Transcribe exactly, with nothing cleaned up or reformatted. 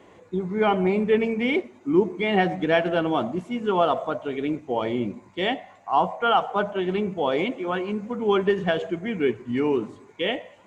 If we are maintaining the loop gain has greater than one, this is our upper triggering point. Okay. After upper triggering point, your input voltage has to be reduced. Okay.